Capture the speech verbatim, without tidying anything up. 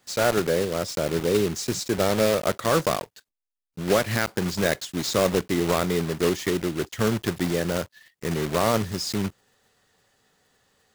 Saturday, last Saturday, insisted on a, a carve-out. What happens next? We saw that the Iranian negotiator returned to Vienna, and Iran has seen